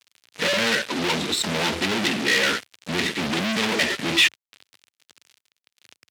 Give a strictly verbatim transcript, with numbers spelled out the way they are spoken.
There was a small building there, with a window at which